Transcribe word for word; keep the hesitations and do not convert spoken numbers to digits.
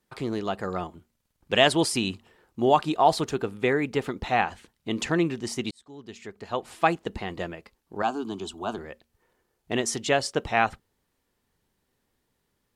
shockingly like our own. But as we'll see, Milwaukee also took a very different path in turning to the city's school district to help fight the pandemic rather than just weather it. And it suggests the path